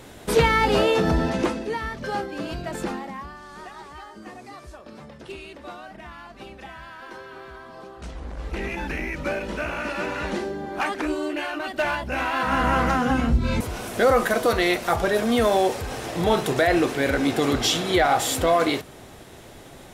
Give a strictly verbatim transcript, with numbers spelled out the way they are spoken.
La tua vita sarà. Canta ragazzo, chi vorrà vivrà in libertà. Hakuna Matata. È ora un cartone a parer mio molto bello per mitologia, storie.